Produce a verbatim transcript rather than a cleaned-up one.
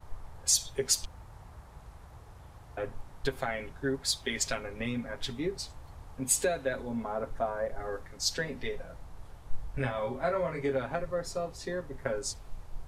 exp uh, define groups based on a name attribute. Instead, that will modify our constraint data. Now, I don't want to get ahead of ourselves here because